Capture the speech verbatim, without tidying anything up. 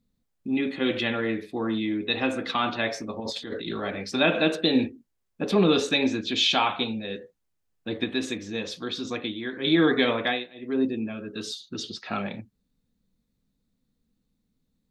new code generated for you that has the context of the whole script that you're writing. So that that's been that's one of those things that's just shocking that like that this exists versus like a year a year ago. Like I, I really didn't know that this this was coming.